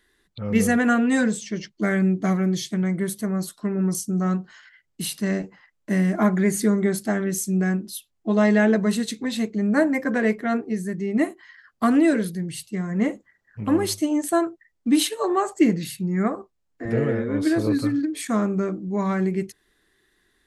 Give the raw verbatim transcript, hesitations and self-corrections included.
Biz Anladım. hemen anlıyoruz çocukların davranışlarından, göz teması kurmamasından, işte e, agresyon göstermesinden, olaylarla başa çıkma şeklinden ne kadar ekran izlediğini anlıyoruz demişti yani. Ama Evet. işte insan bir şey olmaz diye düşünüyor. E, Değil mi? O Ve biraz sırada. üzüldüm şu anda bu hale